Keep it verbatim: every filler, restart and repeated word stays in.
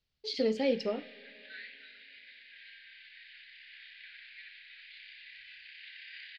Je dirais ça et toi?